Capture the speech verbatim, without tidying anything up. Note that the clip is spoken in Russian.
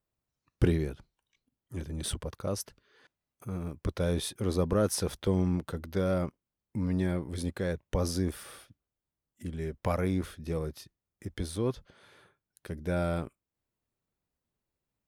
Привет. Это Несу подкаст. Э, Пытаюсь разобраться в том, когда у меня возникает позыв или порыв делать эпизод, когда